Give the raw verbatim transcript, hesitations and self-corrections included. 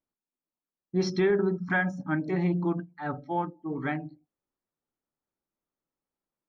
He stayed with friends until he could afford to rent.